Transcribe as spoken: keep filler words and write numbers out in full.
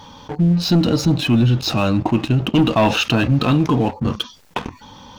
sind als natürliche Zahlen kodiert und aufsteigend angeordnet.